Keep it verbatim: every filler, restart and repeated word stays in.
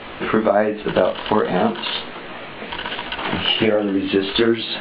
It provides about four amps. Here are the resistors.